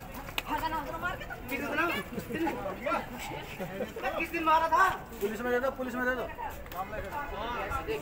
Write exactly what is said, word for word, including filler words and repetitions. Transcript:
किस दिन मारा था? पुलिस में दे दो, पुलिस में दे दो।